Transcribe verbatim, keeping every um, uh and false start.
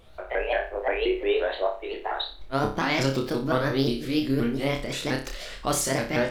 A pályázatot abban, ami végül nyertes lett, az szerepel